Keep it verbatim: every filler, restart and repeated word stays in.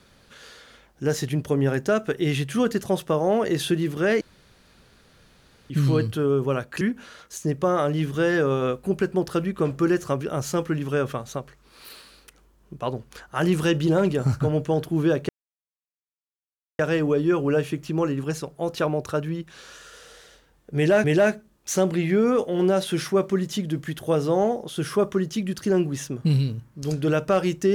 Là, c'est une première étape et j'ai toujours été transparent et ce livret, il faut mmh. être euh, voilà, cru. Ce n'est pas un livret euh, complètement traduit comme peut l'être un, un simple livret, enfin simple, pardon, un livret bilingue, comme on peut en trouver à Carré ou ailleurs, où là, effectivement, les livrets sont entièrement traduits. Mais là, mais là Saint-Brieuc, on a ce choix politique depuis trois ans, ce choix politique du trilinguisme, mmh. donc de la parité.